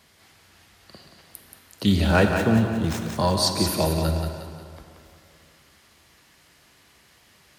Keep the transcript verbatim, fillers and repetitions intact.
Die Heizung ist ausgefallen.